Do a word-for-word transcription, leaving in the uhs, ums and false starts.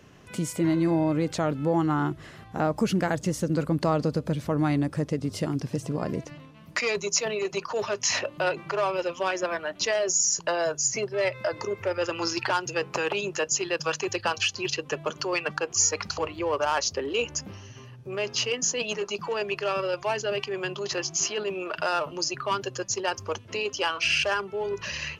artistin e njohur Richard Bona, uh, kush nga artistët ndërkombëtar do të performojnë në këtë edicion të festivalit? Ky edicion i dedikohet uh, grave dhe vajzave në jazz, uh, si dhe uh, grupeve dhe muzikantëve të rinj, të cilët vërtet e kanë vështirë që të depërtojnë në këtë sektor jo dhe aq të lehtë. Me qenë se i dedikohemi grave dhe vajzave, kemi menduar që të cilësim uh, muzikantët të cilat vërtet janë shembull,